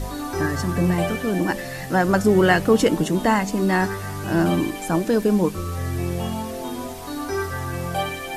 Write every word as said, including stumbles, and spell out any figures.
uh, trong tương lai tốt hơn, đúng không ạ? Và mặc dù là câu chuyện của chúng ta trên uh, sóng vê o vê một